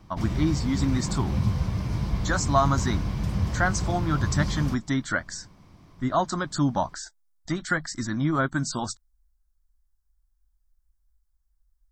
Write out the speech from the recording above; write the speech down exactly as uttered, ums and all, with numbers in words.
with ease using this tool. Just Llama Z. Transform your detection with DTREX. The ultimate toolbox. DTREX is a new open source